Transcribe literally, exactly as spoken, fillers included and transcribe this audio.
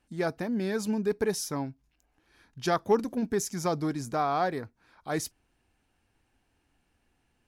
e até mesmo depressão. De acordo com pesquisadores da área, a